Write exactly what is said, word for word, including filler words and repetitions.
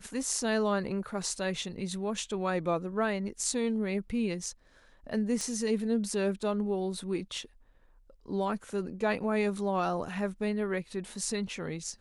If this saline incrustation is washed away by the rain, it soon reappears, and this is even observed on walls which, like the Gateway of Lyle, have been erected for centuries.